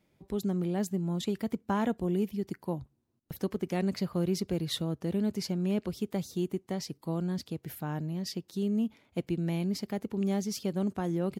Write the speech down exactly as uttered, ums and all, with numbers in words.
Πώς να μιλάς δημόσια για κάτι πάρα πολύ ιδιωτικό. Αυτό που την κάνει να ξεχωρίζει περισσότερο είναι ότι σε μια εποχή ταχύτητας, εικόνας και επιφάνειας, εκείνη επιμένει σε κάτι που μοιάζει σχεδόν παλιό και